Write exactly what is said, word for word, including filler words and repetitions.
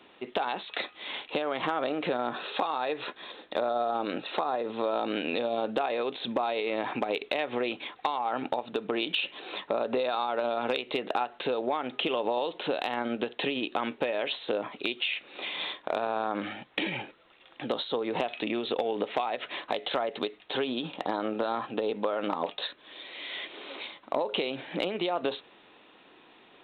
the task. Here we're having uh, five um, five um, uh, diodes by uh, by every arm of the bridge. Uh, they are uh, rated at uh, one kilovolt and three amperes uh, each. Um, so you have to use all the five. I tried with three and uh, they burn out. Okay, in the other